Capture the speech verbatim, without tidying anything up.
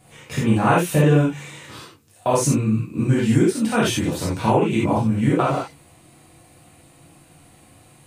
Kriminalfälle aus dem Milieu zum Teil, spielt auf Sankt Pauli eben auch im Milieu, aber